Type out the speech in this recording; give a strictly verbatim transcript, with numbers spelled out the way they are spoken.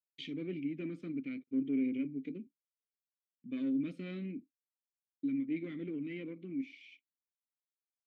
الشباب الجديدة مثلًا بتاعة برضه الراب وكده، بقوا مثلًا لمّا بييجوا يعملوا أغنية برضه مش